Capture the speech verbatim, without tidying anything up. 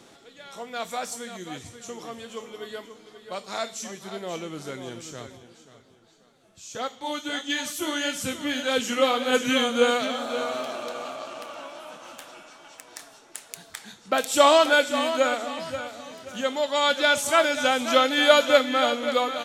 میخوام نفس بگیری، چون میخوام یه جمله بگم بعد هر چی میتونی ناله بزنی امشب. شب بودگی سوی سپیدش را ندیده، بچه ها ندیده، یه موقع اسقر زنجانی یاد من داد.